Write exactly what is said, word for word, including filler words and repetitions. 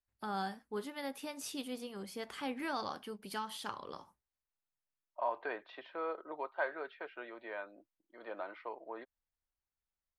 呃，我这边的天气最近有些太热了，就比较少了。哦，对，骑车如果太热，确实有点有点难受。我